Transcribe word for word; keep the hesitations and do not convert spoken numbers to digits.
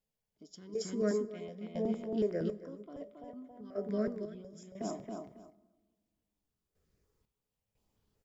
This one can move in the local platform while going to use cell.